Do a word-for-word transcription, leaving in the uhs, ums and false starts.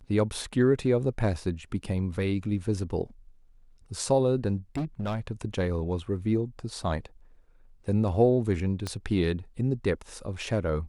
The obscurity of the passage became vaguely visible. The solid and deep night of the jail was revealed to sight. Then the whole vision disappeared in the depths of shadow.